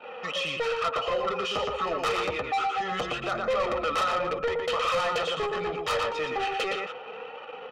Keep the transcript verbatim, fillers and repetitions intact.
She had the whole of the shop floor waiting. Who's that girl on the line with the big behind, just looking all acting?